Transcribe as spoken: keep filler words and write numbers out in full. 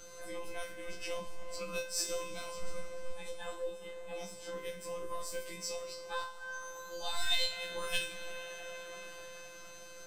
fifteen stars. We're headed.